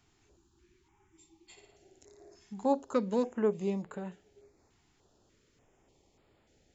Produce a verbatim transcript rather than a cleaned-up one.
губка боб любимка